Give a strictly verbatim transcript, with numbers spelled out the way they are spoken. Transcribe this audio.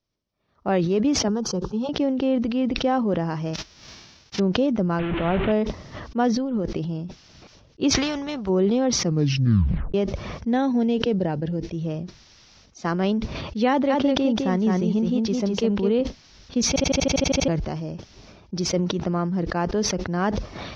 اور یہ بھی سمجھ سکتے ہیں کہ ان کے ارد گرد کیا ہو رہا ہے، کیونکہ دماغی طور پر معذور ہوتے ہیں، اس لیے ان میں بولنے اور سمجھنے نہ ہونے کے برابر ہوتی ہے۔ سامعین، یاد رکھیں کہ انسانی ذہن ہی جسم کے پورے حصے کرتا ہے۔ جسم کی تمام حرکات و سکنات